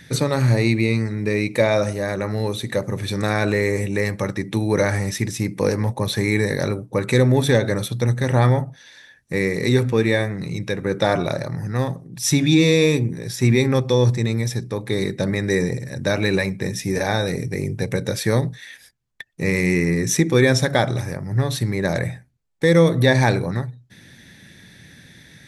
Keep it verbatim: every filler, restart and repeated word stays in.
Personas ahí bien dedicadas ya a la música, profesionales, leen partituras, es decir, si podemos conseguir algo- cualquier música que nosotros querramos, eh, ellos podrían interpretarla, digamos, ¿no? Si bien, si bien no todos tienen ese toque también de darle la intensidad de, de interpretación, eh, sí podrían sacarlas, digamos, ¿no? Similares, pero ya es algo, ¿no?